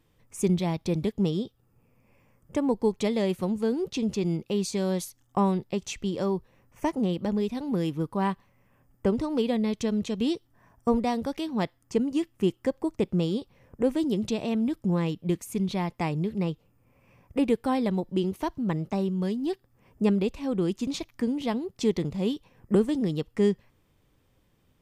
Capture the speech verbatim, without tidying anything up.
sinh ra trên đất Mỹ. Trong một cuộc trả lời phỏng vấn chương trình Axios on H B O phát ngày ba mươi tháng mười vừa qua, Tổng thống Mỹ Donald Trump cho biết ông đang có kế hoạch chấm dứt việc cấp quốc tịch Mỹ đối với những trẻ em nước ngoài được sinh ra tại nước này. Đây được coi là một biện pháp mạnh tay mới nhất nhằm để theo đuổi chính sách cứng rắn chưa từng thấy đối với người nhập cư.